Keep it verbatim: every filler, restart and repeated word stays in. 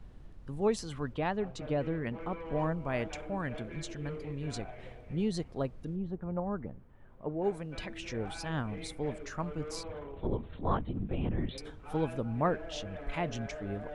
The voices were gathered together and upborne by a torrent of instrumental music, music like the music of an organ, a woven texture of sounds, full of trumpets, full of flaunting banners, full of the march and pageantry of